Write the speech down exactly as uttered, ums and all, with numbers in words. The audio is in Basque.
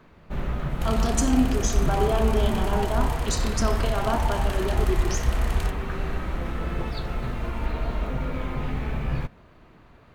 Hautatzen dituzun baliabideen arabera, hizkuntza aukera bat baino gehiago dituzu.